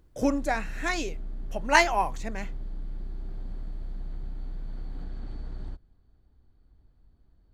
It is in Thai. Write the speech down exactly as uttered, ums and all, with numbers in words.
คุณจะให้ผมไล่ออกใช่ไหม